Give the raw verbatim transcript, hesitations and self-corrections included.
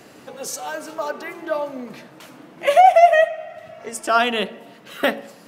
The size of our ding dong. It's tiny.